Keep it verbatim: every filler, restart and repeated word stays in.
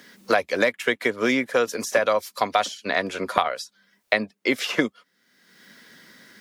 like electric vehicles instead of combustion engine cars. And if you